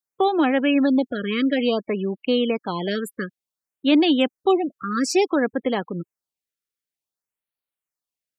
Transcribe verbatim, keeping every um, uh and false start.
എപ്പോ മഴ പെയ്യുമെന്ന് പറയാൻ കഴിയാത്ത യു കെയിലെ കാലാവസ്ഥ എന്നെ എപ്പോഴും ആശയക്കുഴപ്പത്തിലാക്കുന്നു.